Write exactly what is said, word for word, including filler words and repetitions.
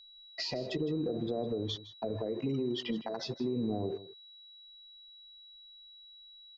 Saturable absorbers are widely used in classically mode.